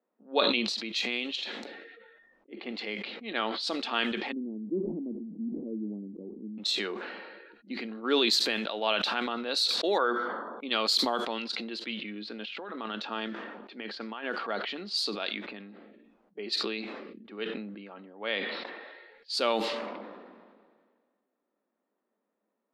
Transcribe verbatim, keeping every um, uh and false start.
what needs to be changed. It can take, you know, some time depending on how much detail you want to go into. You can really spend a lot of time on this, or, you know, smartphones can just be used in a short amount of time to make some minor corrections so that you can basically do it and be on your way. So